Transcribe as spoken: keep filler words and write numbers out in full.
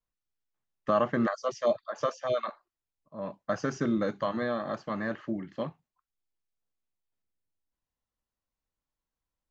تعرف ان اساسها اساسها انا اه اساس الطعميه، اسمع ان هي الفول، صح؟